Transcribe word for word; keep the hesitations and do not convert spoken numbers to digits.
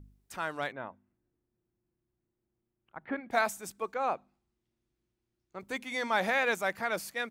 time right now. I couldn't pass this book up. I'm thinking in my head as I kind of skim